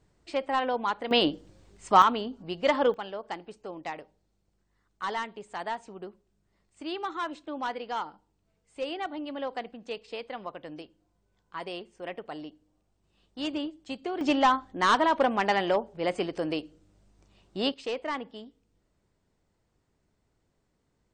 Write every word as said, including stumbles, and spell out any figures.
క్షేత్రాలలో మాత్రమే స్వామి విగ్రహ రూపంలో కనిపిస్తూ ఉంటాడు. అలాంటి సదాశివుడు శ్రీ మహావిష్ణువు మాదిరిగా శయన భంగిమలో కనిపించే క్షేత్రం ఒకటుంది. అదే సురటుపల్లి. ఇది చిత్తూరు జిల్లా నాగలాపురం మండలంలో విలసిల్లుతుంది. ఈ క్షేత్రానికి